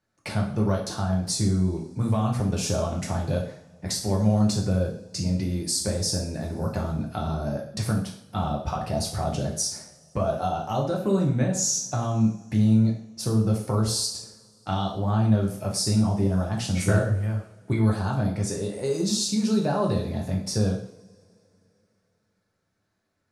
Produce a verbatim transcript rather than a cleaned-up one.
kind of the right time to move on from the show, and I'm trying to explore more into the D and D space and, and work on uh, different uh, podcast projects. But uh, I'll definitely miss um, being sort of the first uh, line of, of seeing all the interactions sure, that yeah. we were having, because it, it's just hugely validating, I think, to